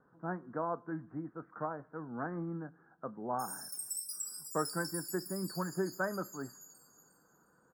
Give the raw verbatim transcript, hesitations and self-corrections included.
thank God, through Jesus Christ, a reign of life. First Corinthians fifteen twenty-two famously